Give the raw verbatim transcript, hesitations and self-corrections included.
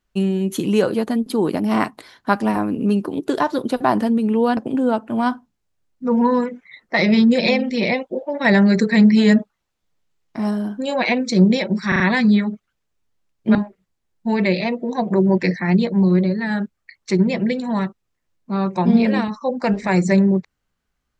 mình trị liệu cho thân chủ chẳng hạn, hoặc là mình cũng tự áp dụng cho bản thân mình luôn cũng được đúng không? Đúng rồi. Tại vì như Ừ. em thì em cũng không phải là người thực hành thiền, À, nhưng mà em chánh niệm khá là nhiều. ừ. Và hồi đấy em cũng học được một cái khái niệm mới, đấy là chánh niệm linh hoạt. Ờ, có nghĩa Ừ. là không cần phải dành một